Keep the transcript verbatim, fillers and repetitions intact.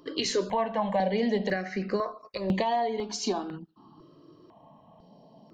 y soporta un carril de tráfico en cada dirección.